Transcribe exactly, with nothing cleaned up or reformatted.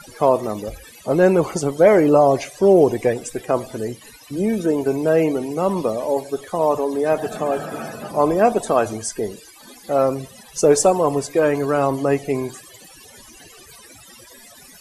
card number. And then there was a very large fraud against the company using the name and number of the card on the, advertise on the advertising scheme. Um, so someone was going around making